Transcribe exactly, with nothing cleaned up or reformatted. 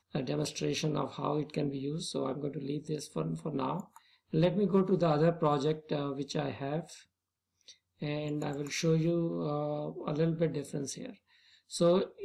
a demonstration of how it can be used. So I'm going to leave this for, for now. Let me go to the other project uh, which I have, and I will show you uh, a little bit difference here. So